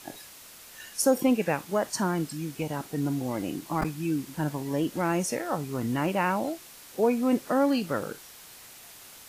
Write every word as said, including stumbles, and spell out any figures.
So think about, what time do you get up in the morning? Are you kind of a late riser? Are you a night owl? Or are you an early bird?